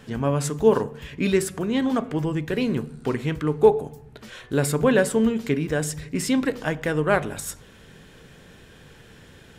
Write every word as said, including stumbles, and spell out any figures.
llamaba Socorro y les ponían un apodo de cariño, por ejemplo Coco. Las abuelas son muy queridas y siempre hay que adorarlas.